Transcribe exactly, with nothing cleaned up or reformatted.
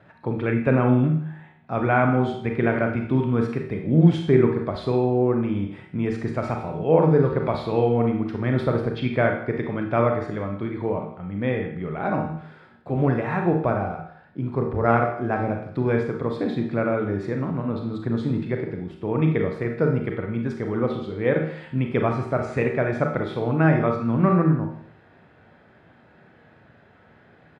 con Clarita Nahum, hablábamos de que la gratitud no es que te guste lo que pasó, ni, ni es que estás a favor de lo que pasó, ni mucho menos. Estaba esta chica que te comentaba que se levantó y dijo, a, a mí me violaron, ¿cómo le hago para incorporar la gratitud a este proceso? Y Clara le decía, no, no, no, no es que no significa que te gustó, ni que lo aceptas, ni que permites que vuelva a suceder, ni que vas a estar cerca de esa persona y vas, no, no, no, no.